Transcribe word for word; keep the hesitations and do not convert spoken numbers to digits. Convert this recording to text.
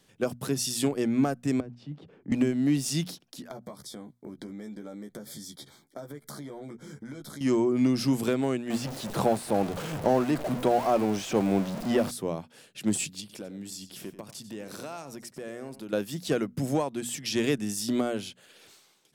Leur précision est mathématique, une musique qui appartient au domaine de la métaphysique. Avec Triangle, le trio nous joue vraiment une musique qui transcende. En l'écoutant allongé sur mon lit hier soir, je me suis dit que la musique fait partie des rares expériences de la vie qui a le pouvoir de suggérer des images.